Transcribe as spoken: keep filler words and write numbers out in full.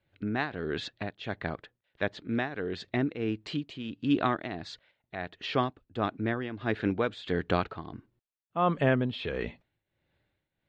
MATTERS at checkout. That's MATTERS, M A T T E R S, at shop dot merriam dash webster dot com. I'm Ammon Shea.